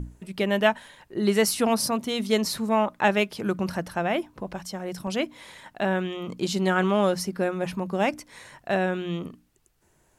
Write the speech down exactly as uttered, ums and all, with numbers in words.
du Canada, les assurances santé viennent souvent avec le contrat de travail pour partir à l'étranger. Euh, et généralement, c'est quand même vachement correct. Euh,